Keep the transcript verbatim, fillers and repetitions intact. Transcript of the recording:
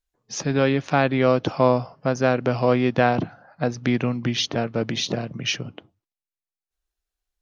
صدای فریادها و ضربه‌های در از بیرون بیشتر و بیشتر می‌شد.